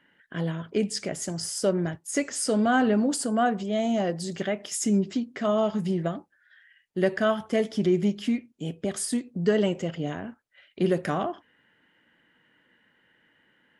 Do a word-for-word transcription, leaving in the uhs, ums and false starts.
Alors, éducation somatique. Soma, le mot soma vient euh, du grec qui signifie corps vivant. Le corps tel qu'il est vécu est perçu de l'intérieur. Et le corps,